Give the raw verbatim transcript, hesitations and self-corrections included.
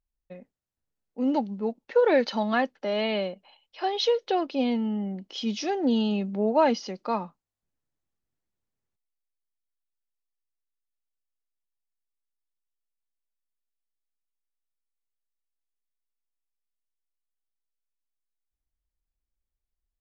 네. 운동 목표를 정할 때 현실적인 기준이 뭐가 있을까?